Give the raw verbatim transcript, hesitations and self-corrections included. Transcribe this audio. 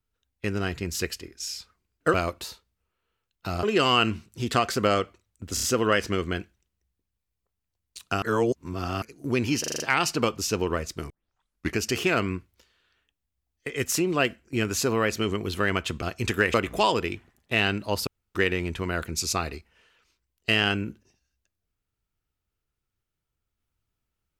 in the nineteen sixties. About uh, early on, he talks about the civil rights movement. Uh, Earl, uh, when he's asked about the civil rights movement, because to him, it seemed like, you know, the civil rights movement was very much about integration, about equality, and also integrating into American society. And